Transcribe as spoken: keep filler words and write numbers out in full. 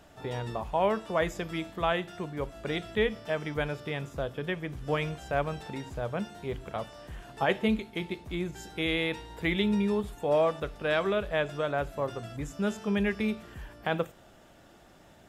and Lahore, twice a week flight to be operated every Wednesday and Saturday with Boeing seven thirty-seven aircraft. I think it is a thrilling news for the traveler as well as for the business community, and the